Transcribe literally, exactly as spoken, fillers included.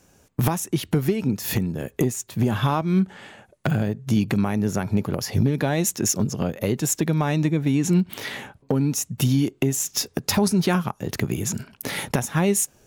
Was ich bewegend finde, ist, wir haben äh, die Gemeinde Sankt Nikolaus Himmelgeist, ist unsere älteste Gemeinde gewesen und die ist tausend Jahre alt gewesen. Das heißt,